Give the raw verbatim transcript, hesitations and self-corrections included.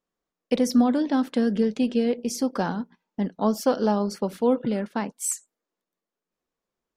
It is modeled after Guilty Gear Isuka and also allows for four player fights.